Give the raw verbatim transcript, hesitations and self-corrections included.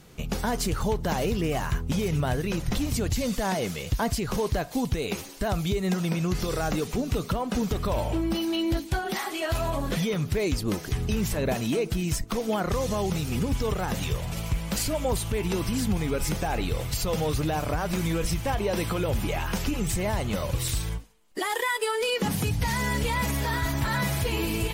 H J L A y en Madrid quince ochenta A M H J Q T, también en uniminuto radio punto com punto co y en Facebook, Instagram y X como arroba Uniminuto Radio. Somos periodismo universitario, somos la radio universitaria de Colombia, quince años. La radio universitaria está aquí.